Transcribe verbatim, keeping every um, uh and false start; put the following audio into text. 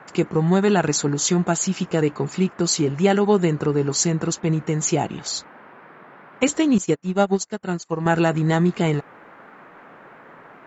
que promueve la resolución pacífica de conflictos y el diálogo dentro de los centros penitenciarios. Esta iniciativa busca transformar la dinámica en la